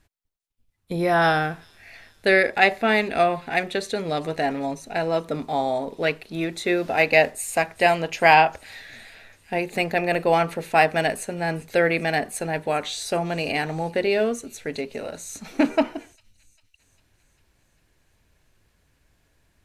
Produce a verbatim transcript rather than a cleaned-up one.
Yeah. They're, I find, oh, I'm just in love with animals. I love them all. Like YouTube, I get sucked down the trap. I think I'm going to go on for five minutes and then thirty minutes, and I've watched so many animal videos. It's ridiculous.